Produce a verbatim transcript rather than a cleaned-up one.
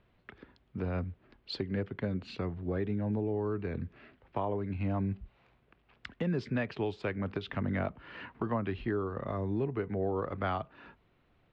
the significance of waiting on the Lord and following Him. In this next little segment that's coming up, we're going to hear a little bit more about